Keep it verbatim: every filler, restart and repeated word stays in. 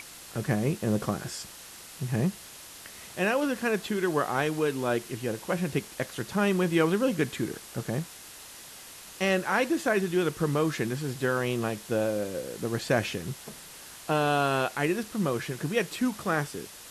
okay, in the class, okay? And I was a kind of tutor where I would, like, if you had a question, I'd take extra time with you. I was a really good tutor, okay? And I decided to do the promotion. This is during, like, the the recession. Uh, I did this promotion because we had two classes.